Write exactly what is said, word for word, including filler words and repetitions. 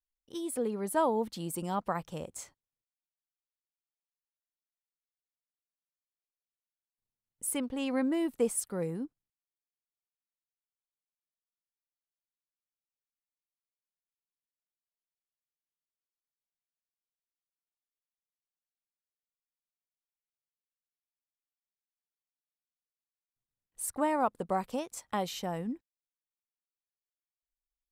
easily resolved using our bracket. Simply remove this screw Square up the bracket as shown.